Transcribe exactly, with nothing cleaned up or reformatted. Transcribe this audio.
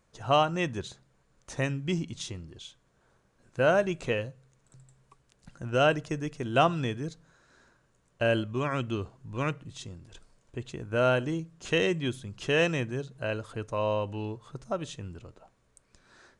Ha nedir? Tenbih içindir. Zalike, zalike'deki lam nedir? El bu'du, bu'd içindir. Peki zalike diyorsun. Ke nedir? El hitabu, hitap içindir o da.